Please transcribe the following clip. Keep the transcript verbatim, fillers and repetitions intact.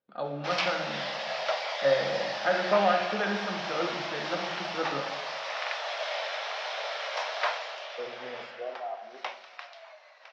أو مثلًا آآ حاجة طلعت كده لسه مش لاقي مش لاقيين لها تخصيص لغاية دلوقتي. طيب ماشي، يالّا يا عبود.